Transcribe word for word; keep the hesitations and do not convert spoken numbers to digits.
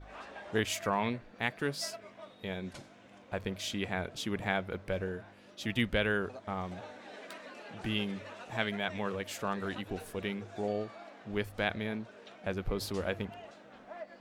very strong actress, and I think she had she would have a better she would do better um, being having that more like stronger equal footing role with Batman, as opposed to where I think